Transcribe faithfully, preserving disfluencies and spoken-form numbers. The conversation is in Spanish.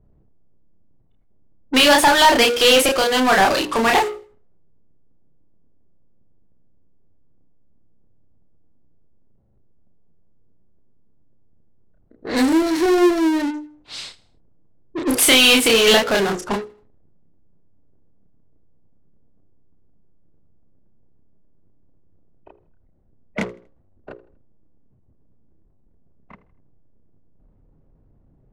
Me ibas a hablar de qué se conmemora hoy, ¿cómo era? Ujú. Sí, sí, la conozco.